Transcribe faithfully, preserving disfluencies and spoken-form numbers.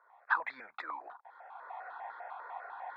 How do you do?